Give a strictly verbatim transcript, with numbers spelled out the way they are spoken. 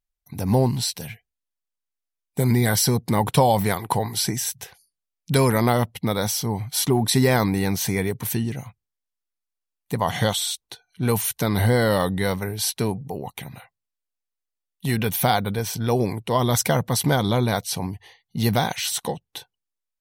The Monster. Den nedsuttna Octavian kom sist. Dörrarna öppnades och slogs igen i en serie på fyra. Det var höst, luften hög över stubbåkarna. Ljudet färdades långt och alla skarpa smällar lät som gevärsskott.